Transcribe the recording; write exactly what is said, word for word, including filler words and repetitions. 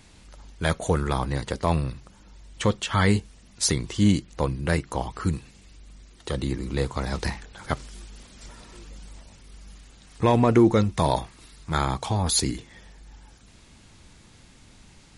และคนเราเนี่ยจะต้องชดใช้สิ่งที่ตนได้ก่อขึ้นจะดีหรือเลวก็แล้วแต่นะครับเรามาดูกันต่อมาข้อสี่